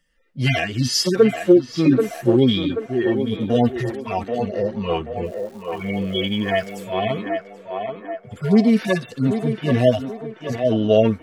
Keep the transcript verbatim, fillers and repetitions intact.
Yeah, he's seven fourteen three. Long TikTok in alt mode. I mean, maybe that's fine. three defense and three and a half is a long